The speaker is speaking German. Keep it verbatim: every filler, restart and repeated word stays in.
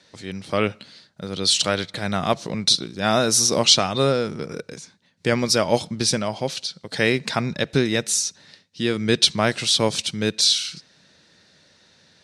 Auf jeden Fall. Also das streitet keiner ab. Und ja, es ist auch schade. Wir haben uns ja auch ein bisschen erhofft, okay, kann Apple jetzt hier mit Microsoft, mit